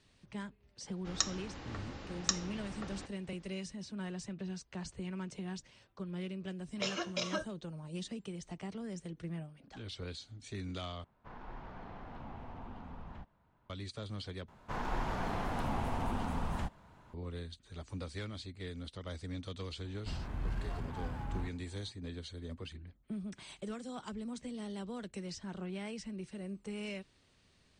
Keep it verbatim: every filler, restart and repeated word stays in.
Seguros Solís, que desde mil novecientos treinta y tres es una de las empresas castellano-manchegas con mayor implantación en la comunidad autónoma, y eso hay que destacarlo desde el primer momento. Eso es, sin la balistas no sería labores de la Fundación, así que nuestro agradecimiento a todos ellos, porque como tú, tú bien dices, sin ellos sería imposible. Uh-huh. Eduardo, hablemos de la labor que desarrolláis en diferentes